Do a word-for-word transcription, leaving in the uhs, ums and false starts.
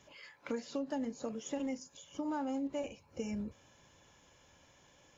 resultan en soluciones sumamente este,